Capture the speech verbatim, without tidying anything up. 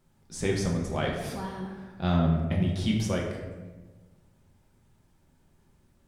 saves someone's life. Wow. Um, and he keeps like